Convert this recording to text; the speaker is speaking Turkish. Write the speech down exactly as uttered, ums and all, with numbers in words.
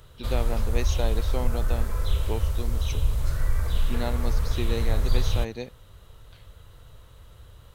davrandı vesaire. Sonradan dostluğumuz çok inanılmaz bir seviyeye geldi vesaire.